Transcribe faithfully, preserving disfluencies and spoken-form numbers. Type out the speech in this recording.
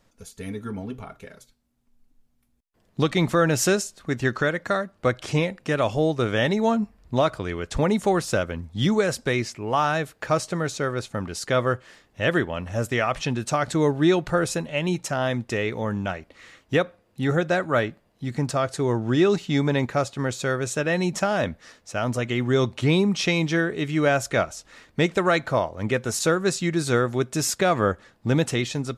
the Standing Room Only podcast. Looking for an assist with your credit card, but can't get a hold of anyone? Luckily, with twenty-four seven U S-based live customer service from Discover, everyone has the option to talk to a real person anytime, day or night. Yep, you heard that right. You can talk to a real human in customer service at any time. Sounds like a real game changer if you ask us. Make the right call and get the service you deserve with Discover. Limitations apply.